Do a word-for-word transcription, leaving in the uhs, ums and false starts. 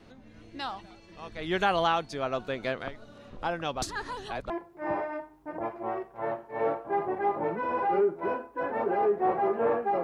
No. Okay, you're not allowed to, I don't think. I, I, I don't know about that.